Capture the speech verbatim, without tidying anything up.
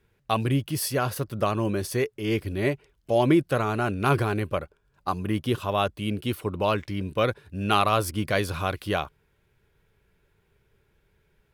امریکی سیاست دانوں میں سے ایک نے قومی ترانہ نہ گانے پر امریکی خواتین کی فٹ بال ٹیم پر ناراضگی کا اظہار کیا۔